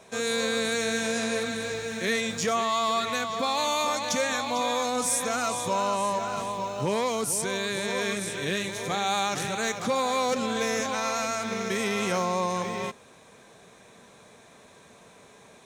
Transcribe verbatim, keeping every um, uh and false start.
ای جان پاک مصطفی حسین، ای فخر کل